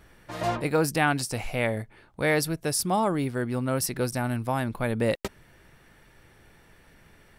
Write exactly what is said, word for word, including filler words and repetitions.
it goes down just a hair. Whereas with the small reverb, you'll notice it goes down in volume quite a bit.